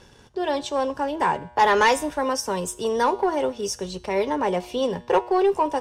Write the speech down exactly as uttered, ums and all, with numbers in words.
durante o ano calendário. Para mais informações e não correr o risco de cair na malha fina, procure um contador